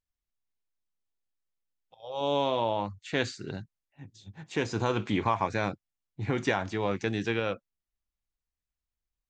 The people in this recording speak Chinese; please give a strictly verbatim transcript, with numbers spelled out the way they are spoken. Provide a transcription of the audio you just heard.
哦，确实，确实他的笔画好像有讲究啊，跟你这个